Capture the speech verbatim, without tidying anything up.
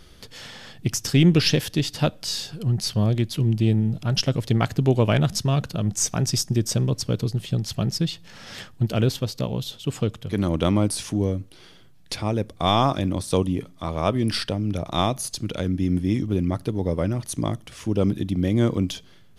extrem beschäftigt hat. Und zwar geht es um den Anschlag auf den Magdeburger Weihnachtsmarkt am zwanzigsten Dezember zweitausendvierundzwanzig und alles, was daraus so folgte. Genau, damals fuhr Taleb A., ein aus Saudi-Arabien stammender Arzt, mit einem B M W über den Magdeburger Weihnachtsmarkt, fuhr damit in die Menge und